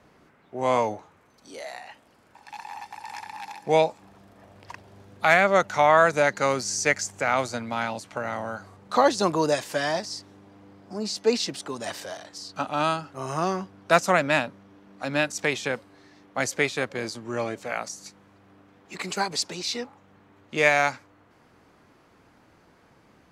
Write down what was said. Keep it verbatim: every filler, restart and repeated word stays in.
Whoa. Yeah. Well, I have a car that goes six thousand miles per hour. Cars don't go that fast. Only spaceships go that fast. Uh-uh. Uh-huh. That's what I meant. I meant spaceship. My spaceship is really fast. You can drive a spaceship? Yeah.